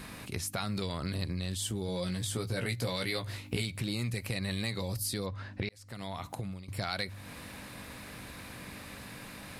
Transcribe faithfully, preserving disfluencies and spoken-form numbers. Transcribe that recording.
che stando nel, nel, suo, nel suo territorio e il cliente che è nel negozio riescano a comunicare.